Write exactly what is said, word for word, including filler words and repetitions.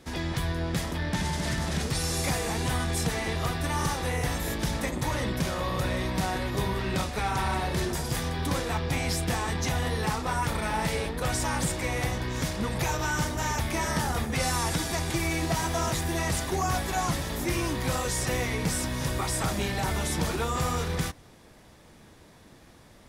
Cada noche otra vez te encuentro en algún local. Tú en la pista, yo en la barra y cosas que nunca van a cambiar. Un tequila, dos, tres, cuatro, cinco, seis. Pasa a mi lado su olor.